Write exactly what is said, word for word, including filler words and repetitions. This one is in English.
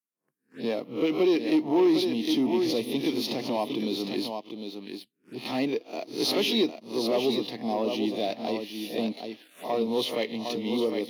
Yeah, but, but it, it worries me too, because I think of this techno-optimism is, optimism is the kind of, uh, especially at the levels of technology that I think are the most frightening to me, whether it's